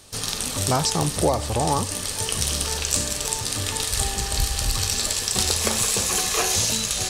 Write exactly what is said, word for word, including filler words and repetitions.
Là, sans poivron. Hein.